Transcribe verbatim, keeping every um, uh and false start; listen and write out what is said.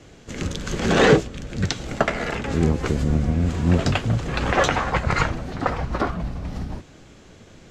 이렇게